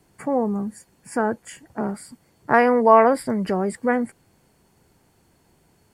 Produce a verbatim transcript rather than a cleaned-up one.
performers such as Ian Wallace and Joyce Grenfell.